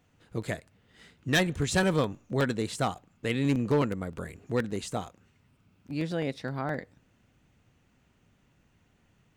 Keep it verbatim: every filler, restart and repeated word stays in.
Okay. ninety percent of them, where did they stop? They didn't even go into my brain. Where did they stop? Usually it's your heart.